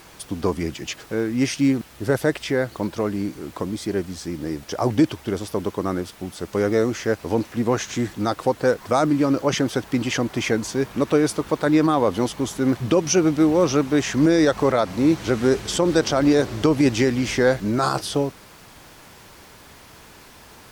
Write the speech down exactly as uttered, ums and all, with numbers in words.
dowiedzieć. Jeśli w efekcie kontroli komisji rewizyjnej czy audytu, który został dokonany w spółce, pojawiają się wątpliwości na kwotę dwa miliony osiemset pięćdziesiąt tysięcy, no to jest to kwota niemała. W związku z tym dobrze by było, żebyśmy jako radni, żeby sądeczanie dowiedzieli się, na co